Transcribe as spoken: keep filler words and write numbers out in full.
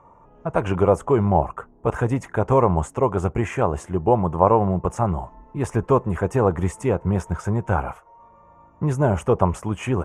а также городской морг, подходить к которому строго запрещалось любому дворовому пацану, если тот не хотел огрести от местных санитаров. Не знаю, что там случилось.